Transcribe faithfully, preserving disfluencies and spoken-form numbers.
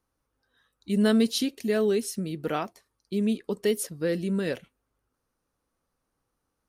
І на мечі клялись мій брат і мій отець Велімир.